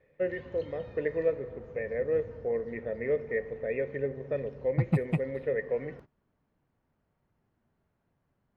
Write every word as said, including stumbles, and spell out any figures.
He visto más películas de superhéroes por mis amigos que pues a ellos sí les gustan los cómics, yo no soy mucho de cómics.